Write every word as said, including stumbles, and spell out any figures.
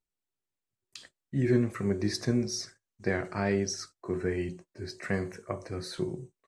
Even from a distance, their eyes conveyed the strength of their soul.